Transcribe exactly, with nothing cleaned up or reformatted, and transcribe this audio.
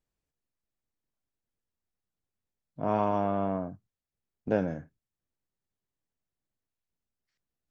아, 네네.